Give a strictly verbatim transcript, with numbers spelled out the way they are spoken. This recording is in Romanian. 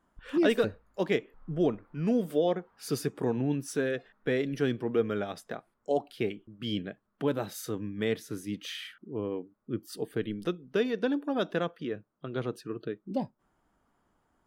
Este. Adică, ok, bun, nu vor să se pronunțe pe nicio din problemele astea. Ok, bine. Păi, dar să mergi să zici, uh, îți oferim, dă, dă, dă-le în pula mea terapie angajaților tăi. Da.